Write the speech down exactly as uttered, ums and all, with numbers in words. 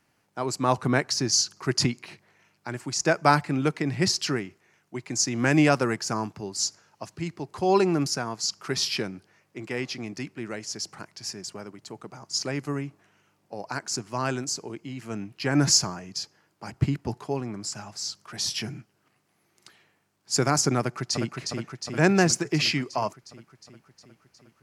That was Malcolm X's critique. And if we step back and look in history, we can see many other examples of people calling themselves Christian, engaging in deeply racist practices, whether we talk about slavery or acts of violence or even genocide by people calling themselves Christian. So that's another critique. Another critique. Then there's the issue of